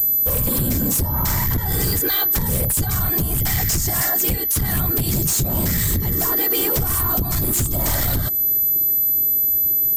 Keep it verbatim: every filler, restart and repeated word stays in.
So I lose my bullets on these actions. You tell me to tread. I'd rather be wild one instead.